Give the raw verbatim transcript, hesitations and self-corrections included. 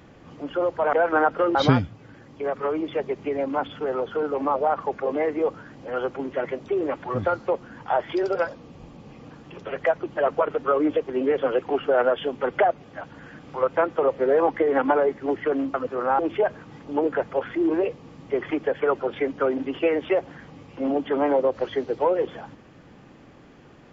un solo para la provincia, sí. que es la provincia que tiene más los sueldos más bajos promedio en la República Argentina. Por lo tanto, haciendo la per cápita la cuarta provincia que le ingresa el recurso de la nación per cápita. Por lo tanto, lo que vemos que hay una mala distribución en la provincia, nunca es posible que exista cero por ciento de indigencia, ni mucho menos dos por ciento de pobreza.